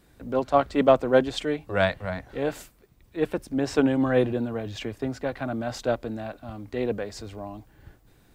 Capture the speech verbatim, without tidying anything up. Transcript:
Bill talked to you about the registry. Right, right. If, if it's misenumerated in the registry, if things got kind of messed up and that um, database is wrong,